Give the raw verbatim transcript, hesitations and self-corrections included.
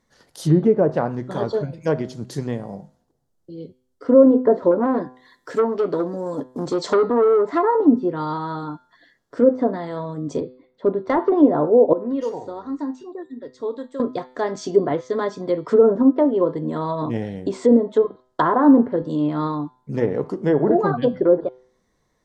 길게 가지 않을까 그런 맞아요. 생각이 좀 드네요. 예. 그러니까 저는 그런 게 너무 이제 저도 사람인지라 그렇잖아요. 이제 저도 짜증이 나고 언니로서 그렇죠. 항상 챙겨준다. 저도 좀 약간 지금 말씀하신 대로 그런 성격이거든요. 네. 있으면 좀 말하는 편이에요. 네. 그, 네, 오히려 좀 꽁하게 그러지.